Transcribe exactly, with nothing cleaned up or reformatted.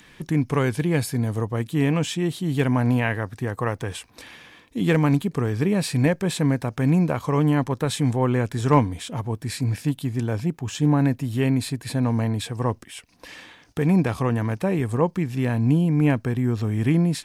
Την Προεδρία στην Ευρωπαϊκή Ένωση έχει η Γερμανία, αγαπητοί ακροατές. Η Γερμανική Προεδρία συνέπεσε με τα πενήντα χρόνια από τα συμβόλαια της Ρώμης, από τη συνθήκη δηλαδή που σήμανε τη γέννηση της Ενωμένης Ευρώπης. πενήντα χρόνια μετά η Ευρώπη διανύει μια περίοδο ειρήνης